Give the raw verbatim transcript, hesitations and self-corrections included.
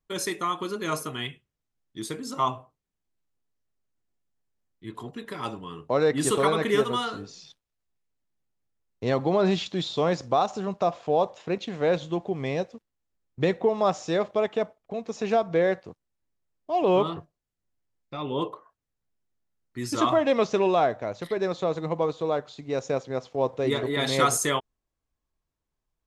aceitar uma coisa dessa também. Isso é bizarro. E complicado, mano. Olha aqui, Isso tô lendo acaba aqui a criando uma. notícia. Em algumas instituições, basta juntar foto, frente e verso do documento, bem como uma selfie, para que a conta seja aberta. Ô, louco. Ah, tá louco. E se eu Bizarro. perder meu celular, cara? Se eu perder meu celular, se alguém roubar meu celular e conseguir acesso às minhas fotos aí E, de a- e achar documento, céu.